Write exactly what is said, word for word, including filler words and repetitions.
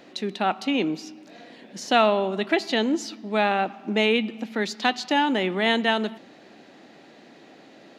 two top teams. So the Christians were, made the first touchdown. They ran down the